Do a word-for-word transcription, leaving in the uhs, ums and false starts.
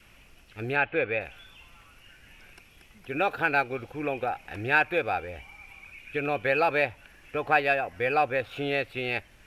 အများအတွက်ပဲကျွန်တော်ခန္ဓာကိုယ်တစ်ခုလုံးကအများအတွက်ပါပဲကျွန်တော်ဘယ်လောက်ပဲဒုက္ခရောက်ရောက်ဘယ်လောက်ပဲဆင်းရဲဆင်းရဲ